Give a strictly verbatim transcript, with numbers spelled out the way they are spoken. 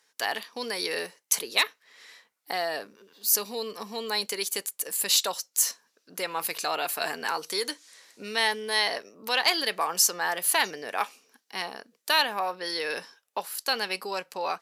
dotter. Hon är ju tre. Eh, så hon, hon har inte riktigt förstått det man förklarar för henne alltid. Men eh, våra äldre barn som är fem nu då. Eh, där har vi ju ofta när vi går på